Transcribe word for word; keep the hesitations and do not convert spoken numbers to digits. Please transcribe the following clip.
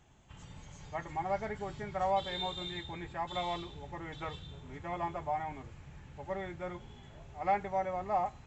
but మన దగ్గరికి వచ్చిన తర్వాత ఏమవుతుంది, కొన్ని షాపుల వాళ్ళు ఒకరు ఇద్దరు, మిగతా వాళ్ళంతా బాగానే ఉన్నారు, ఒకరు ఇద్దరు అలాంటి వాళ్ళ వల్ల